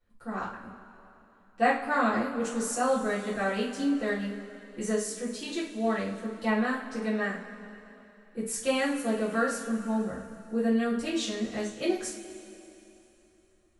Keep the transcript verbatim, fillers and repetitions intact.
Cry. That cry, which was celebrated about eighteen thirty, is a strategic warning from gamin to gamin. It scans like a verse from Homer, with a notation as inexplicable